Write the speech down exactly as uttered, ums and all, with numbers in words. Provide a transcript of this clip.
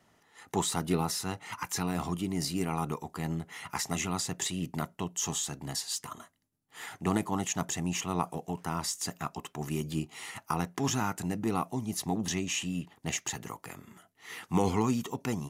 Posadila se a celé hodiny zírala do oken a snažila se přijít na to, co se dnes stane. Donekonečna přemýšlela o otázce a odpovědi, ale pořád nebyla o nic moudřejší než před rokem. Mohlo jít o peníze.